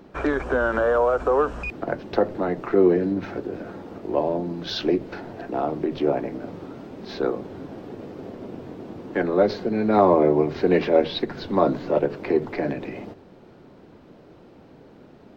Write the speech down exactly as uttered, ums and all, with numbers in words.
Houston, A O S, over. I've tucked my crew in for the long sleep, and I'll be joining them soon. In less than an hour, we'll finish our sixth month out of Cape Kennedy.